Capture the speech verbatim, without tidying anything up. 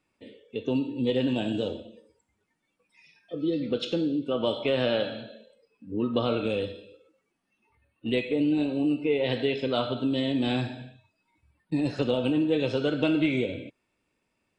कि तुम मेरे नुमाइंदा हो। अब ये बचपन का वाक़या है, भूल बहाल गए, लेकिन उनके अहद खिलाफत में मैं खुदा बने का सदर बन भी गया।